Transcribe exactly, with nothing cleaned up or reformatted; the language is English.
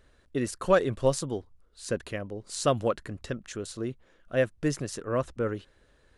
"It is quite impossible," said Campbell, somewhat contemptuously. "I have business at Rothbury."